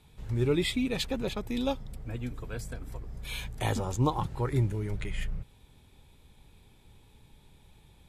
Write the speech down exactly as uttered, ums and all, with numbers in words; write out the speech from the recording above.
Miről is híres, kedves Attila? Megyünk a Western falu. Ez az, na akkor induljunk is.